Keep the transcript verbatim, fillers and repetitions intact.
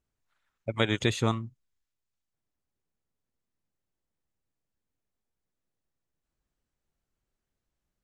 Meditation.